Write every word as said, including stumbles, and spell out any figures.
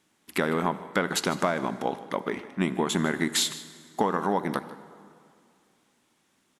mikä ei ole ihan pelkästään päivän polttavia, niin kuin esimerkiksi koiran ruokinta